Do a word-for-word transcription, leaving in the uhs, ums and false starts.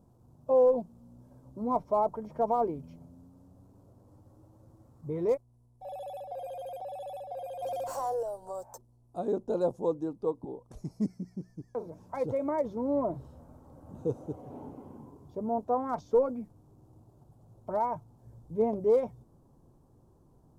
ou uma fábrica de cavalete. Beleza? Alô, moto. Aí o telefone dele tocou. Aí tem mais uma. Você montar um açougue pra vender